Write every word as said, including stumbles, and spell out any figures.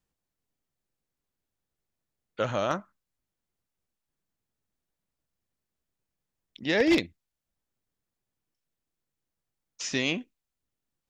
Aham. E aí? Sim.